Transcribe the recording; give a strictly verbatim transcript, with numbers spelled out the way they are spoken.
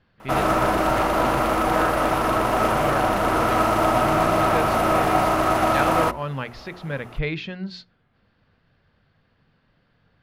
Now they're on like six medications.